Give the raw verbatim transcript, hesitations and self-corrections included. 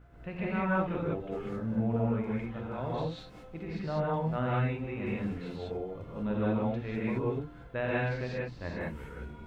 Taken out of the water and brought away to the house, it is now nine p m or on a long table, there sits Andrew.